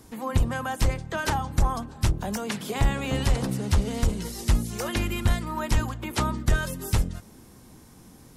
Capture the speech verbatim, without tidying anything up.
If only remember say all I want. I know you can't relate to this. The only the man who were there with me from dust.